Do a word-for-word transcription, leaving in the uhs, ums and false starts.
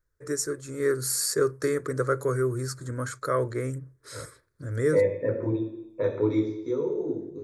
Perder seu dinheiro, seu tempo, ainda vai correr o risco de machucar alguém, não é mesmo? É, é por, é por isso que eu